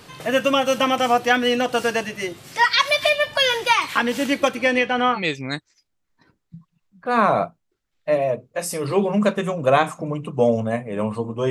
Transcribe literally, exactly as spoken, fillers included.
এই যে তোমার তো দামাদা ভাতে আমি নত তো দিয়ে দিতি তো আপনি পেমেন্ট করলেন কে আমি তো digo que é não mesmo né cara é assim o jogo nunca teve um gráfico muito bom né ele é um jogo dois